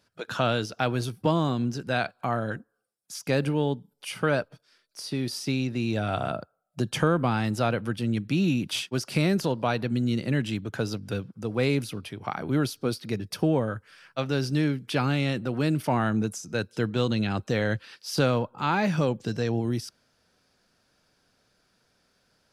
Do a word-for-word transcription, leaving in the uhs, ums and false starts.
because I was bummed that our scheduled trip to see the uh, the turbines out at Virginia Beach was canceled by Dominion Energy because of the the waves were too high. We were supposed to get a tour of those new giant the wind farm that's that they're building out there. So I hope that they will reschedule